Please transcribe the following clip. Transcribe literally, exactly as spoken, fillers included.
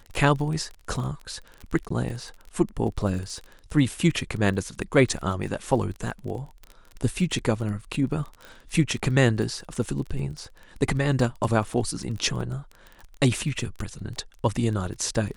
cowboys, clerks, bricklayers, football players, three future commanders of the greater army that followed that war, the future governor of Cuba, future commanders of the Philippines, the commander of our forces in China, a future president of the United States.